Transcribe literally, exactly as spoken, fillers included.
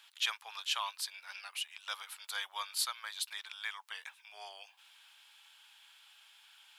jump on the chance and, and absolutely love it from day one. Some may just need a little bit more